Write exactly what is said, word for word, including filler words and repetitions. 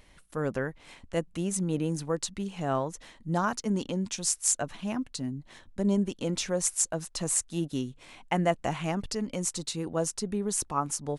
Further, that these meetings were to be held not in the interests of Hampton, but in the interests of Tuskegee, and that the Hampton Institute was to be responsible